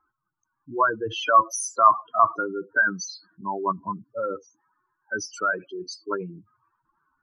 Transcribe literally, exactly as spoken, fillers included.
Why the shop stopped after the tenth, no one on Earth has tried to explain.